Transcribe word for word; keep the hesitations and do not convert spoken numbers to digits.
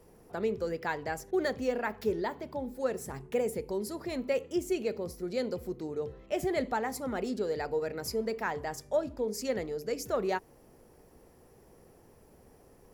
Departamento de Caldas, una tierra que late con fuerza, crece con su gente y sigue construyendo futuro. Es en el Palacio Amarillo de la Gobernación de Caldas, hoy con cien años de historia,